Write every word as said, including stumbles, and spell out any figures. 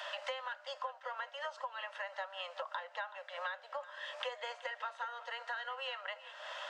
y tema y comprometidos con el enfrentamiento al cambio climático, que desde el pasado treinta de noviembre